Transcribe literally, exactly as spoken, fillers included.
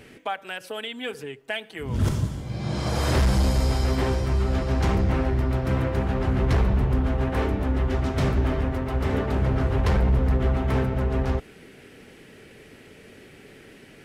Partner Sony Music. Thank you.